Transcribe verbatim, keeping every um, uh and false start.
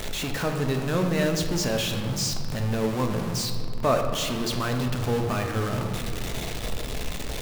She coveted no man's possessions, and no woman's, but she was minded to hold by her own.